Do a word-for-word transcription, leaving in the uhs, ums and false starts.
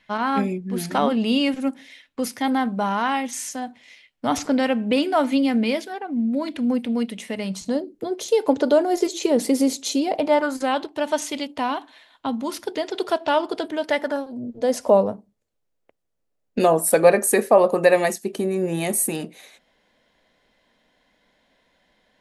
lá, buscar o Uhum. livro, buscar na Barça. Nossa, quando eu era bem novinha mesmo, era muito, muito, muito diferente. Não, não tinha, computador não existia. Se existia, ele era usado para facilitar a busca dentro do catálogo da biblioteca da, da escola. Nossa, agora que você fala, quando era mais pequenininha, assim.